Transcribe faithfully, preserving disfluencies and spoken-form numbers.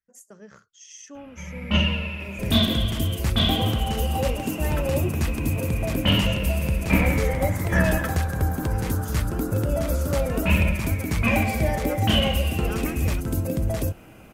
תצטרך שום שום שום